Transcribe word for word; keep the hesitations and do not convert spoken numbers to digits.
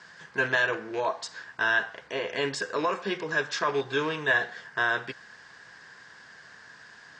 no matter what. Uh, and a lot of people have trouble doing that uh, because